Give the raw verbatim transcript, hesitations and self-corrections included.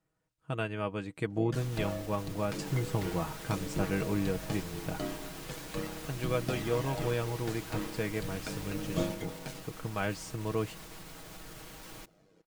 하나님 아버지께 모든 영광과 찬송과 감사를 올려드립니다. 한 주간도 여러 모양으로 우리 각자에게 말씀을 주시고 또 그 말씀으로